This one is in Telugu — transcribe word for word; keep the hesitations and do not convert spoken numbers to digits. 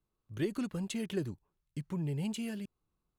బ్రేకులు పనిచేయట్లేదు. ఇప్పుడు నేనేం చెయ్యాలి?